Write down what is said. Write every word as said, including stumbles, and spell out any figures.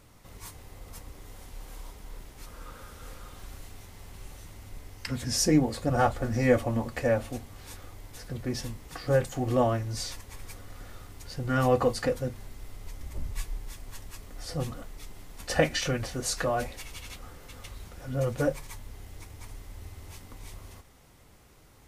I can see what's going to happen here if I'm not careful. There's going to be some dreadful lines. So now I've got to get the some texture into the sky a little bit.